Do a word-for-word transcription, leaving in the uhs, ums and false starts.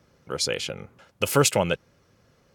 conversation. The first one that